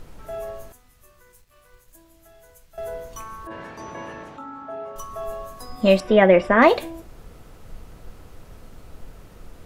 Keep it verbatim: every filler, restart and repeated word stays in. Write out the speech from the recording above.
Here's the other side.